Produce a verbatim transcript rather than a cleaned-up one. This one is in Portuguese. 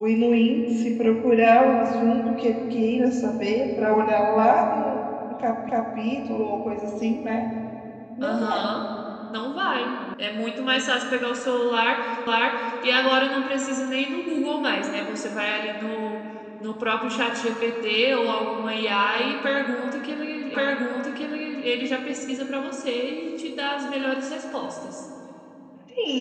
fui no índice procurar o assunto que eu queira saber, para olhar lá no, no cap- capítulo ou coisa assim, né? Não vai. Aham. Não vai. É muito mais fácil pegar o celular, celular, e agora não precisa nem ir no Google mais, né? Você vai ali no, no próprio chat G P T ou alguma I A e pergunta que ele pergunta que ele, ele já pesquisa para você e te dá as melhores respostas.